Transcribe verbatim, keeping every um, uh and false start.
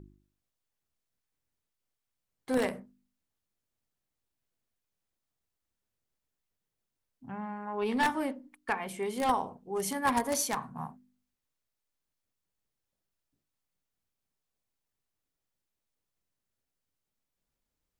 对，嗯，我应该会改学校，我现在还在想呢。